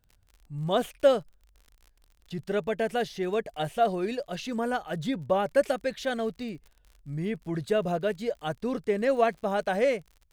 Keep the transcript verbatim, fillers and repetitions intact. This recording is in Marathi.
मस्त! चित्रपटाचा शेवट असा होईल अशी मला अजिबातच अपेक्षा नव्हती. मी पुढच्या भागाची आतुरतेने वाट पाहत आहे.